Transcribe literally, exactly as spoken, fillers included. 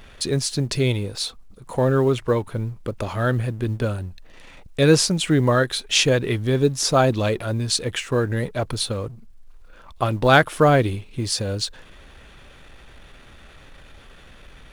It's instantaneous. The corner was broken, but the harm had been done. Edison's remarks shed a vivid sidelight on this extraordinary episode. On Black Friday, he says,